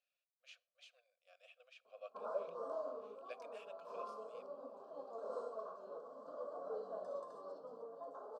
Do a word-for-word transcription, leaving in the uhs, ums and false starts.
مش مش من يعني احنا مش بهذاك الجيل، لكن احنا كفلسطينيين